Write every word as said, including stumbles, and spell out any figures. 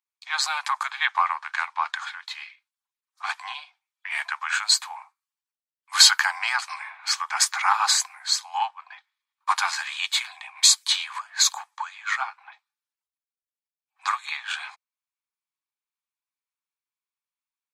Я знаю только две породы горбатых людей. Одни, и это большинство, высокомерные, сладострастные, злобные, подозрительные, мстивые, скупые, жадные. Другие же